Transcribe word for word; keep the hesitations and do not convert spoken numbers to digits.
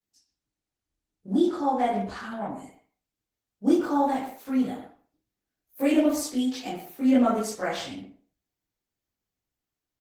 We call that empowerment. We call that freedom. Freedom of speech and freedom of expression.